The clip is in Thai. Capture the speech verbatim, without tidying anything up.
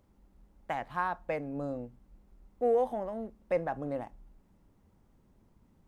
แต่ถ้าเป็นมึงกูก็คงต้องเป็นแบบมึงนี่แหละ